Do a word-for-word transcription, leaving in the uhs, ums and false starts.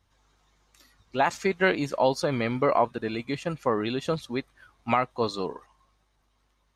Glasfader is also a member of the Delegation for relations with Mercosur.